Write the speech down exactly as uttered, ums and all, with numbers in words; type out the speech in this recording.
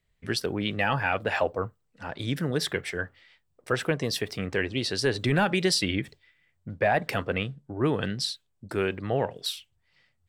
that we now have the helper, uh, even with Scripture. First Corinthians fifteen thirty-three says this, "Do not be deceived. Bad company ruins good morals."